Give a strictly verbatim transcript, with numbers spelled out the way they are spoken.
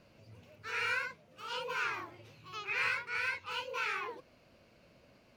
Up and down.